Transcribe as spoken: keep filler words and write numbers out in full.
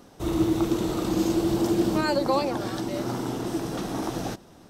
Ah, they're going around it.